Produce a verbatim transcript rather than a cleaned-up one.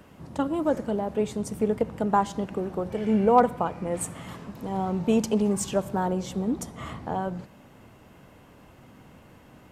Talking about the collaborations, if you look at Compassionate Kozhikode, there are a lot of partners, um, be it Indian Institute of Management, uh,